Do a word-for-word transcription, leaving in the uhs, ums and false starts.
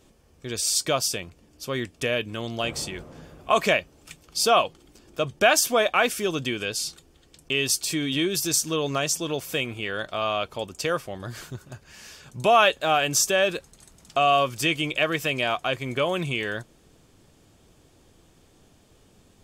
You're disgusting. That's why you're dead. No one likes you. Okay, so the best way I feel to do this is to use this little nice little thing here uh, called the terraformer. But uh, instead of digging everything out, I can go in here